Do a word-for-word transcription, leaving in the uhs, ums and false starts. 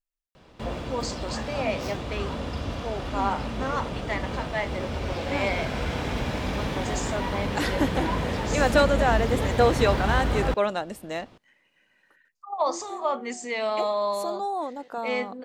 講師としてやっていこうかなみたいな考えてるところで、また絶賛悩み中になってます。今ちょうどじゃああれですね、どうしようかなっていうところなんですね。そうそうなんですえ、そよ。のなんえーか